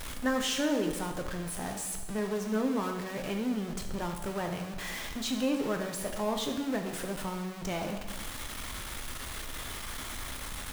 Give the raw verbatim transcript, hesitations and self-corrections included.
Now surely, thought the princess, there was no longer any need to put off the wedding, and she gave orders that all should be ready for the following day.